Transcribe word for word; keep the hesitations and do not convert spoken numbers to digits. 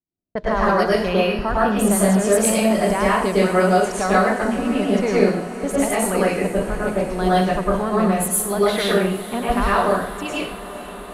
The power lift parking sensors and adaptive remote start are convenient too. This Escalade is the perfect blend of performance, luxury, and power.